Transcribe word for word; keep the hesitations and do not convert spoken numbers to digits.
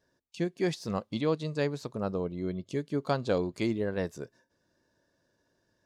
救急室の医療人材不足などを理由に救急患者を受け入れられず、